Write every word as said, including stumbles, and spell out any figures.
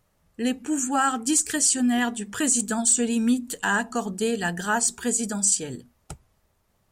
Les pouvoirs discrétionnaires du président se limitent à accorder la grâce présidentielle.